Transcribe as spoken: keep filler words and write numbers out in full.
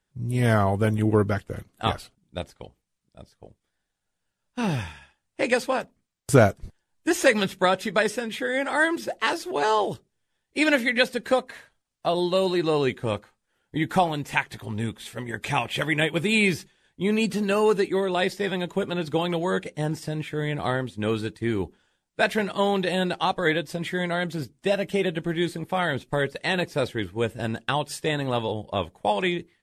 yeah, than you were back then. Oh, yes. That's cool. That's cool. Hey, guess what? What's that? This segment's brought to you by Centurion Arms as well. Even if you're just a cook, a lowly, lowly cook, or you call in tactical nukes from your couch every night with ease, you need to know that your life-saving equipment is going to work, and Centurion Arms knows it too. Veteran-owned and operated, Centurion Arms is dedicated to producing firearms parts and accessories with an outstanding level of quality,